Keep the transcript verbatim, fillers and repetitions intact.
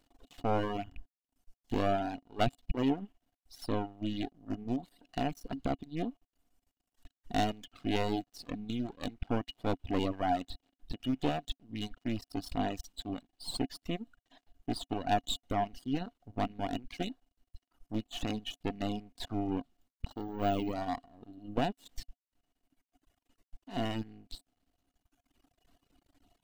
for the left player. So we remove S and W and create a new import for player right. To do that, we increase the size to sixteen. This will add down here one more entry. We change the name to player left, and